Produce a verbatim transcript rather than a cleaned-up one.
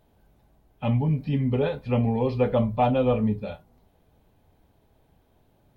Amb un timbre tremolós de campana d'ermità.